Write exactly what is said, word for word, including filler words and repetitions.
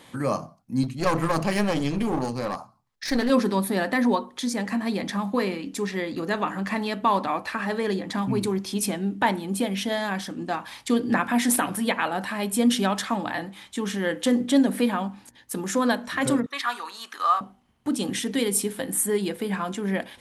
热，你要知道他现在已经六十多岁了。是的，六十多岁了。但是我之前看他演唱会，就是有在网上看那些报道，他还为了演唱会嗯，就是提前半年健身啊什么的，就哪怕是嗓子哑了，他还坚持要唱完，就是真真的非常，怎么说呢？他就是非常有艺德，不仅是对得起粉丝，也非常就是